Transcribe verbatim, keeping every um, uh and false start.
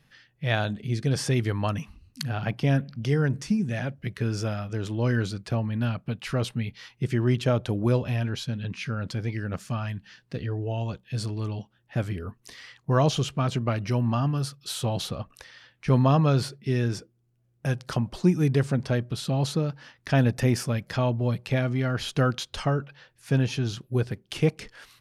and he's going to save you money. Uh, I can't guarantee that because uh, there's lawyers that tell me not, but trust me, if you reach out to Will Anderson Insurance, I think you're going to find that your wallet is a little heavier. We're also sponsored by Joe Mama's Salsa. Joe Mama's is a completely different type of salsa, kind of tastes like cowboy caviar, starts tart, finishes with a kick.